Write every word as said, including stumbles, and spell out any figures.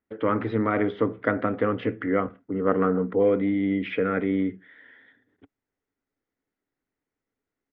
Certo, anche se magari questo cantante non c'è più, eh, quindi parlando un po' di scenari